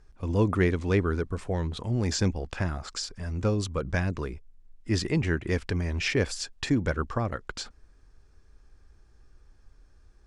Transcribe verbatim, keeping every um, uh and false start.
A low grade of labor that performs only simple tasks, and those but badly, is injured if demand shifts to better products.